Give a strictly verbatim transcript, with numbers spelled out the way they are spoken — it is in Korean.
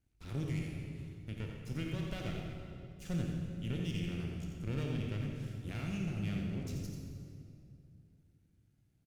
바로 뒤에, 그러니까 불을 껐다가 켜는 이런 일이 일어나는 거죠. 그러다 보니까는 양방향으로